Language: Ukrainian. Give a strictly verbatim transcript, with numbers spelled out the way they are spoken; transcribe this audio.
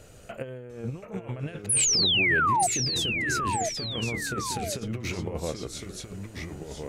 Е, ну, мене теж турбує. двісті десять тисяч гектарів, ну це, це, це дуже багато. Це, це дуже багато.